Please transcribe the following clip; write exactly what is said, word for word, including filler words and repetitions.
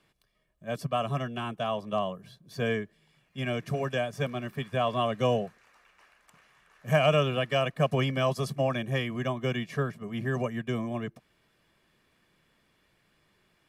That's about one hundred nine thousand dollars. So, you know, toward that seven hundred fifty thousand dollar goal. Others, I got a couple emails this morning. Hey, we don't go to your church, but we hear what you're doing. We want to be